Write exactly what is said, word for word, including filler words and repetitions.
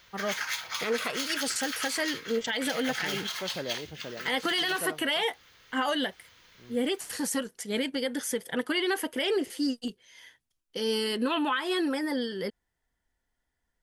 مرات يعني حقيقي فشلت فشل مش عايزه اقول لك عليه. مش فشل يعني ايه فشل يعني؟ انا كل اللي انا فاكراه هقول لك، يا ريت خسرت، يا ريت بجد خسرت. انا كل اللي انا فاكراه ان في آه، نوع معين من ال